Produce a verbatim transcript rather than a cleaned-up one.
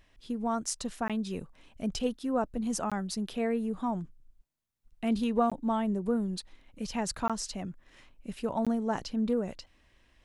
He wants to find you and take you up in his arms and carry you home. And he won't mind the wounds it has cost him, if you'll only let him do it.